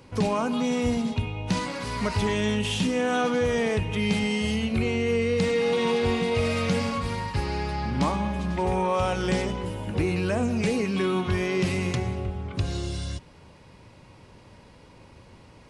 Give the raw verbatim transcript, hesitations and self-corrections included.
Toa ne matin share di ne mambo ale bilang lelube